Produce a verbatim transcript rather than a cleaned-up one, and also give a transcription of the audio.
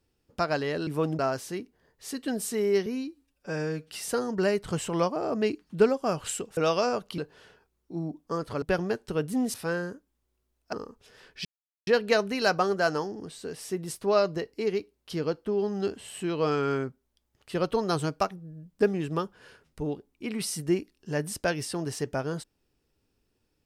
parallèle qui va nous passer. C'est une série euh, qui semble être sur l'horreur, mais de l'horreur soft. L'horreur qui, ou entre permettre d'initier. J'ai regardé la bande-annonce. C'est l'histoire d'Eric qui retourne sur un, qui retourne dans un parc d'amusement pour élucider la disparition de ses parents.